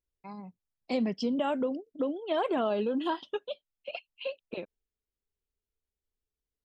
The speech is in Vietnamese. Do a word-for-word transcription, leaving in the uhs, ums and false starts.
À, em mà chuyến đó đúng đúng nhớ đời luôn đó. Kiểu